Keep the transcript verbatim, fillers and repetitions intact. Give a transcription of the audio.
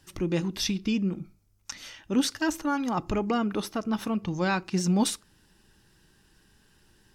v průběhu tří týdnů. Ruská strana měla problém dostat na frontu vojáky z Moskvy.